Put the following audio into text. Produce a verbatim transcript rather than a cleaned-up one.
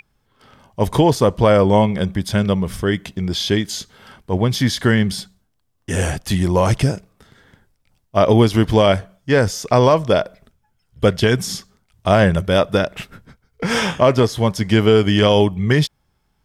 Of course I play along and pretend I'm a freak in the sheets, but when she screams, "Yeah, do you like it?" I always reply, "Yes, I love that. But gents, I ain't about that." I just want to give her the old mish